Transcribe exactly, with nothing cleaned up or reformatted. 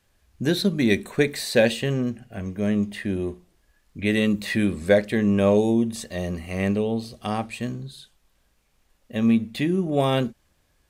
This will be a quick session. I'm going to get into vector nodes and handles options. And we do want